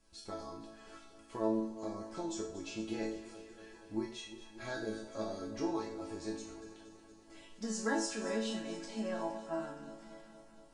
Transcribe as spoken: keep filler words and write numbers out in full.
found from a concert which he gave, which had a, a drawing of his instrument. Does restoration entail um,